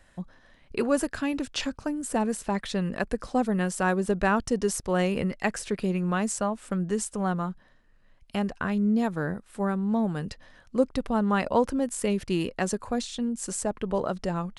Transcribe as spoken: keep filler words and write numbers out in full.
It was a kind of chuckling satisfaction at the cleverness I was about to display in extricating myself from this dilemma, and I never for a moment looked upon my ultimate safety as a question susceptible of doubt.